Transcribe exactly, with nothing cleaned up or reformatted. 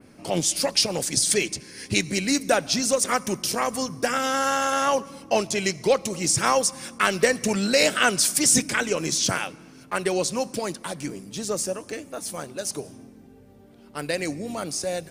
construction of his faith. He believed that Jesus had to travel down until he got to his house and then to lay hands physically on his child. And there was no point arguing. Jesus said, okay, that's fine, let's go. And then a woman said,